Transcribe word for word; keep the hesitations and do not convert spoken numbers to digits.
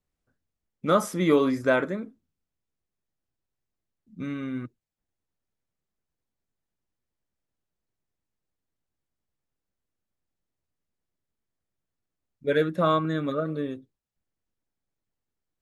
Nasıl bir yol izlerdin? Hmm, görevi tamamlayamadan değil.